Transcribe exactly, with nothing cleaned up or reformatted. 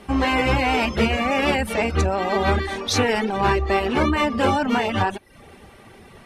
de fecior și noi pe lume dorme la